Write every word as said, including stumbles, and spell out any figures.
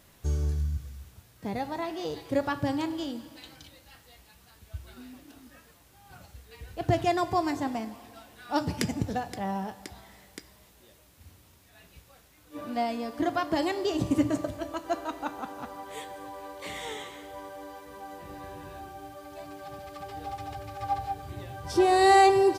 Garap ora iki, grup abangan iki. Ya bagian opo Mas sampean? Oh bagian delok Kak. Nah ya grup abangan iki gitu. Janji